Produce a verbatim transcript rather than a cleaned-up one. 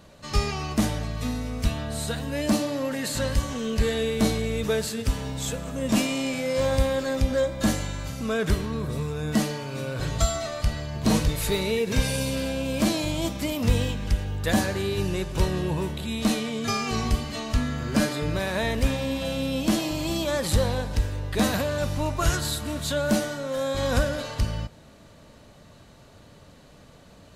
संगे उडी संगे बसे स्वर्गीय आनंद मरुभुवन भूमि फेरि तिमी टाढिने पो हो कि लजमानी आज कहाँ पो बस्नु छ।